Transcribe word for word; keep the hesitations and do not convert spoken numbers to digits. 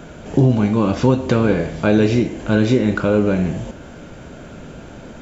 oh my god I forgot to tell eh I legit I legit am colour blind eh